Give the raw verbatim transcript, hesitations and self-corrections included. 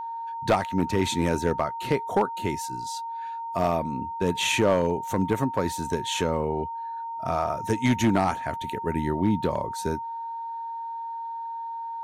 documentation he has there about ca- court cases um, that show from different places that show uh, that you do not have to get rid of your weed dogs. That